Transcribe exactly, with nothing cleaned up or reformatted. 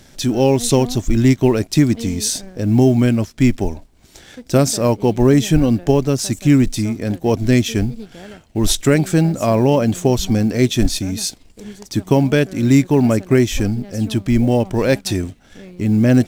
to all sorts of illegal activities and movement of people. Thus, our cooperation on border security and coordination will strengthen our law enforcement agencies to combat illegal migration and to be more proactive in managing